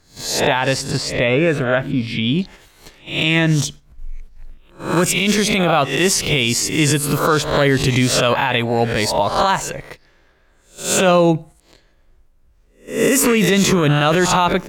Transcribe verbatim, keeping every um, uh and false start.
status to stay as a refugee. And what's interesting about this case is it's the first player to do so at a World Baseball Classic. So this leads into another topic